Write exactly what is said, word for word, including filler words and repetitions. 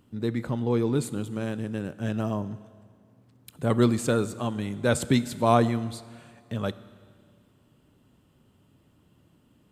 they become loyal listeners, man. And and, and um, that really says, I mean, that speaks volumes. And like